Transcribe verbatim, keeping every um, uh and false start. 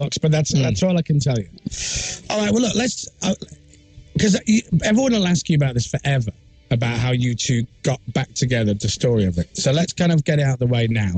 but that's mm. that's all I can tell you. All right, well, look, let's... Because uh, everyone will ask you about this forever, about how you two got back together, the story of it. So let's kind of get it out of the way now.